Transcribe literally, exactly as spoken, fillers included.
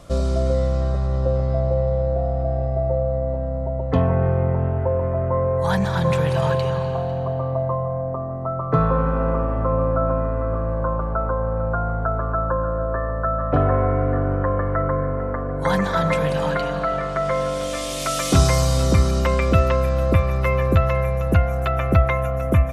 one hundred Audio. one hundred Audio.